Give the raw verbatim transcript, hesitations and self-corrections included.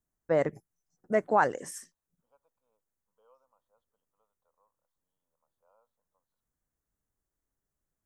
ver, ¿de cuáles?